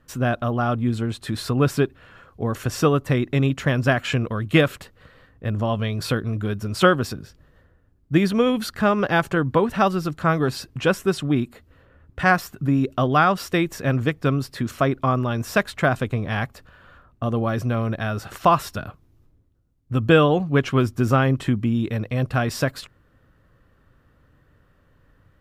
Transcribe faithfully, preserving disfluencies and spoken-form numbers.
that allowed users to solicit or facilitate any transaction or gift involving certain goods and services. These moves come after both houses of Congress just this week passed the Allow States and Victims to Fight Online Sex Trafficking Act, otherwise known as FOSTA. The bill, which was designed to be an anti-sex